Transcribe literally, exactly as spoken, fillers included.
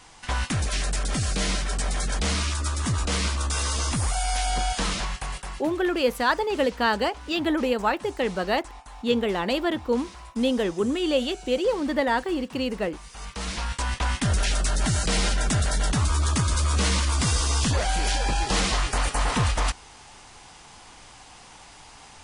உங்களுடைய சாதனைகளுக்காக எங்களுடைய வாழ்த்துக்கள் பகத். எங்கள் அனைவருக்கும் நீங்கள் உண்மையிலேயே பெரிய உந்துதலாக இருக்கிறீர்கள்.